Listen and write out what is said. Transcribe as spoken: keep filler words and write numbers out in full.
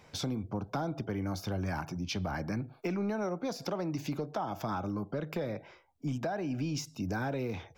sono importanti per i nostri alleati, dice Biden, e l'Unione Europea si trova in difficoltà a farlo perché il dare i visti, dare